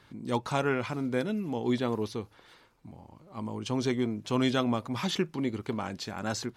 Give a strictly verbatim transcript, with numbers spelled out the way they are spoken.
역할을 하는 데는 뭐 의장으로서 뭐 아마 우리 정세균 전 의장만큼 하실 분이 그렇게 많지 않았을